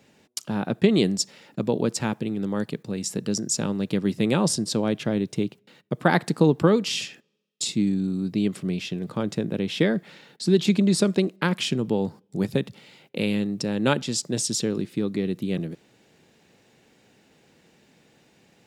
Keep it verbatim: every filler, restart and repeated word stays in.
uh, opinions about what's happening in the marketplace that doesn't sound like everything else. And so I try to take a practical approach to the information and content that I share so that you can do something actionable with it and uh, not just necessarily feel good at the end of it.